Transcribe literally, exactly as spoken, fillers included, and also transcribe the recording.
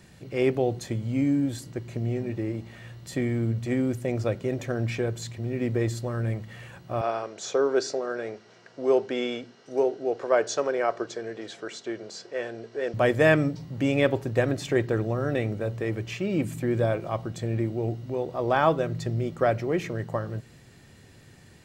able to use the community to do things like internships, community-based learning, um, service learning will be will will provide so many opportunities for students, and and by them being able to demonstrate their learning that they've achieved through that opportunity will will allow them to meet graduation requirements.